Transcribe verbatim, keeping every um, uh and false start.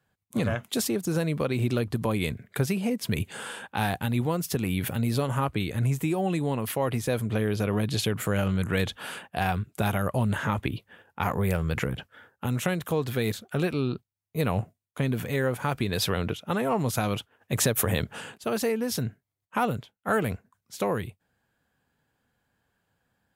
You okay. know, just see if there's anybody he'd like to buy in, because he hates me uh, and he wants to leave and he's unhappy, and he's the only one of forty-seven players that are registered for Real Madrid um, that are unhappy at Real Madrid. I'm trying to cultivate a little, you know, kind of air of happiness around it, and I almost have it, except for him. So I say, listen, Haaland, Erling, Story,